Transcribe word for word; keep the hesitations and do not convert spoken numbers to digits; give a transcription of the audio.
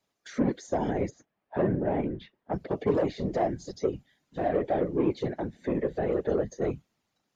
Troop size, home range, and population density vary by region and food availability.